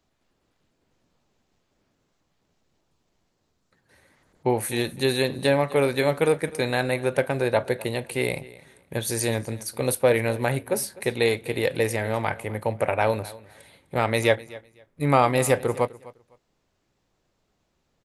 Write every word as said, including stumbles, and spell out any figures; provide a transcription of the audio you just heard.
Uf, yo, yo, yo, yo me acuerdo, yo me acuerdo que tuve una anécdota cuando era pequeño que me obsesioné tanto con los padrinos mágicos que le quería, le decía a mi mamá que me comprara unos. Mi mamá me decía, mi mamá me decía, pero papá,